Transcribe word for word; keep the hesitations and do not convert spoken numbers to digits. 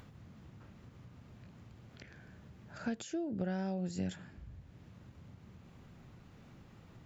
хочу в браузер